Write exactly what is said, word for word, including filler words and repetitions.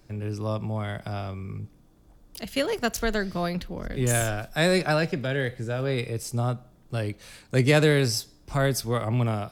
and there's a lot more. Um, I feel like that's where they're going towards. Yeah, I like I like it better because that way it's not like like yeah, there's parts where I'm gonna